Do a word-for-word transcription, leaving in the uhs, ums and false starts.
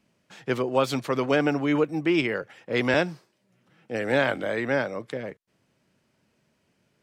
If it wasn't for the women, we wouldn't be here. Amen? Amen. Amen. Okay.